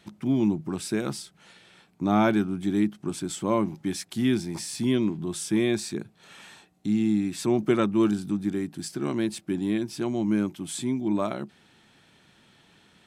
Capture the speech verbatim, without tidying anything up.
atuo no processo, na área do direito processual, em pesquisa, ensino, docência, e são operadores do direito extremamente experientes. É um momento singular.